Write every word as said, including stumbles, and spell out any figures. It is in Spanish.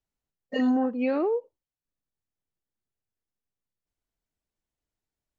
¿Murió?